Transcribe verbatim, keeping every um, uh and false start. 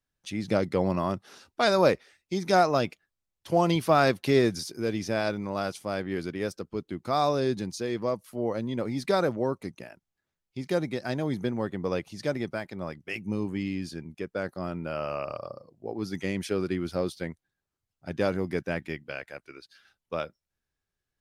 he's got going on. By the way, he's got like twenty-five kids that he's had in the last five years that he has to put through college and save up for. And, you know, he's got to work again. He's got to get, I know he's been working, but like, he's got to get back into like big movies and get back on, uh, what was the game show that he was hosting? I doubt he'll get that gig back after this, but